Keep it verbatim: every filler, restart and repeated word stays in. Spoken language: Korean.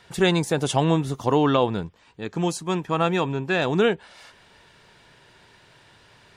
트레이닝 센터 정문부터 걸어 올라오는 예, 그 모습은 변함이 없는데 오늘